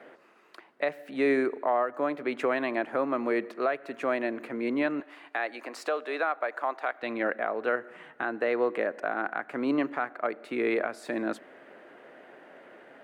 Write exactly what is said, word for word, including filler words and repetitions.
If you are going to be joining at home and would like to join in communion, uh, you can still do that by contacting your elder, and they will get uh, a communion pack out to you as soon as